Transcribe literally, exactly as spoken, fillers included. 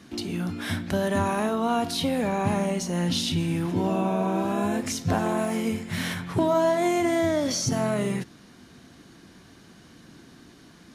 But I watch your eyes as she walks by. What a sight.